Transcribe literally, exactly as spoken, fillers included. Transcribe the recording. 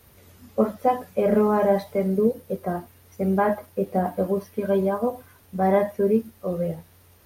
Hortzak erroarazten du eta zenbat eta eguzki gehiago baratzerik hobea.